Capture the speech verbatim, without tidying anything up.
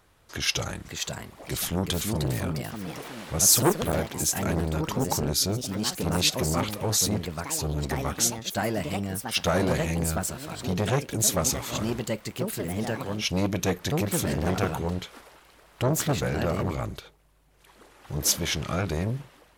Gestein. Gestein. Geflutet vom Meer. Was zurückbleibt, ist eine Naturkulisse, die nicht gemacht aussieht, sondern gewachsen. Steile Hänge, Steile Hänge, die direkt ins Wasser fallen. Schneebedeckte Gipfel im Hintergrund. Schneebedeckte Gipfel im Hintergrund. Dunkle Wälder am Rand. Und zwischen all dem